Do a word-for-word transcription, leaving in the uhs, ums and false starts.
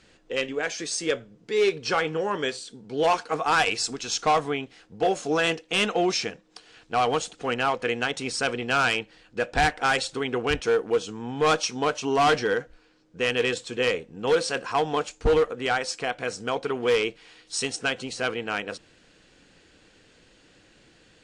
and you actually see a big, ginormous block of ice, which is covering both land and ocean. Now, I want to point out that in nineteen seventy-nine, the pack ice during the winter was much, much larger than it is today. Notice that how much polar the ice cap has melted away since nineteen seventy-nine.